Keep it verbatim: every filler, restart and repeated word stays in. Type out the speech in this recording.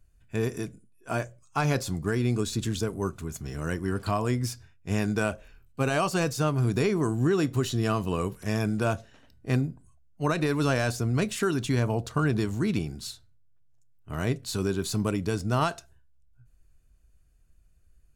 It, it, I I had some great English teachers that worked with me. All right, we were colleagues, and uh, but I also had some who they were really pushing the envelope, and uh, and what I did was I asked them, make sure that you have alternative readings. All right, so that if somebody does not